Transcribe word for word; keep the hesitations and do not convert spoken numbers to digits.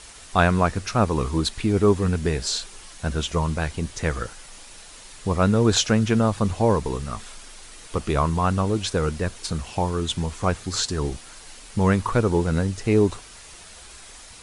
I am like a traveller who has peered over an abyss and has drawn back in terror. What I know is strange enough and horrible enough, but beyond my knowledge there are depths and horrors more frightful still, more incredible than any tale